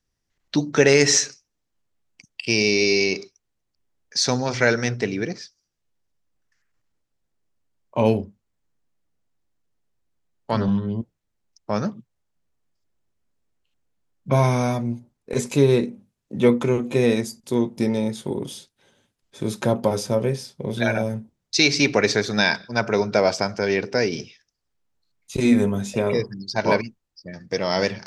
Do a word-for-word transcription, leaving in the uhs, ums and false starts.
¿Tú crees que somos realmente libres Oh, o no? mm, ¿O no? va, es que yo creo que esto tiene sus, sus capas, ¿sabes? O Claro. sea, Sí, sí, por eso es una, una pregunta bastante abierta y sí, hay que demasiado. desmenuzarla Oh, bien. O sea, pero a ver,